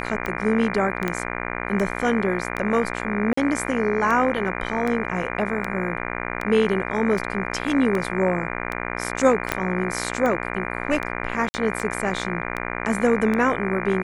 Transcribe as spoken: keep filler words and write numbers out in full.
cut the gloomy darkness, and the thunders, the most tremendously loud and appalling I ever heard, made an almost continuous roar, stroke following stroke in quick, passionate succession, as though the mountain were being